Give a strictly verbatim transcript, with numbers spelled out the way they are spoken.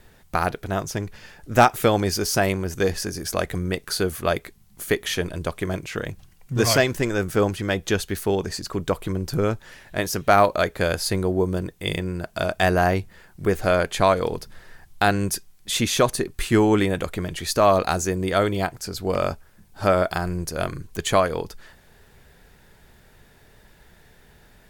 bad at pronouncing. That film is the same as this, as it's like a mix of like fiction and documentary. The right. same thing in the films you made just before this. It's called Documenteur, and it's about like a single woman in uh, L A with her child, and she shot it purely in a documentary style, as in the only actors were her and um, the child.